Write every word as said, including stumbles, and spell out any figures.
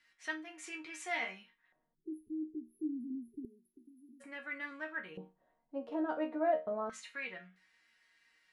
Something seemed to say, has never known liberty, and cannot regret a lost freedom.